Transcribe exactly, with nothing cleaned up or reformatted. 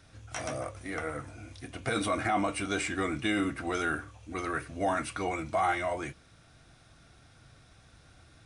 uh, you know, it depends on how much of this you're going to do to whether whether it warrants going and buying all the